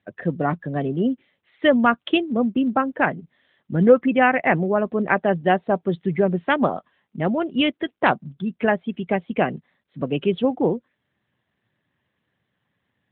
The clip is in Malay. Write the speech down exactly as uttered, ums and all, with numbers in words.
kebelakangan ini semakin membimbangkan. Menurut P D R M, walaupun atas dasar persetujuan bersama, namun ia tetap diklasifikasikan sebagai kes rogol.